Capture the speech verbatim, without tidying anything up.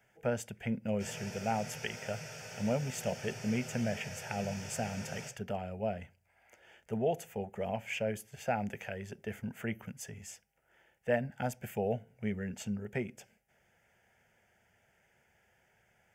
burst of pink noise through the loudspeaker, and when we stop it, the meter measures how long the sound takes to die away. The waterfall graph shows the sound decays at different frequencies. Then, as before, we rinse and repeat.